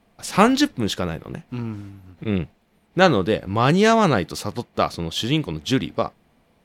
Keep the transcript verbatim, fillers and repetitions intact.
さんじゅっぷんしかないのね、うんうん、なので間に合わないと悟ったその主人公のジュリーは